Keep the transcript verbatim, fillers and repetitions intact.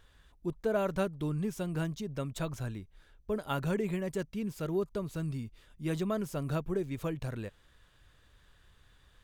उत्तरार्धात दोन्ही संघांची दमछाक झाली, पण आघाडी घेण्याच्या तीन सर्वोत्तम संधी यजमान संघापुढे विफल ठरल्या.